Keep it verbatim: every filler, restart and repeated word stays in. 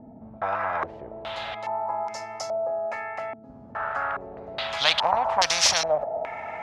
Ah. Like any tradition of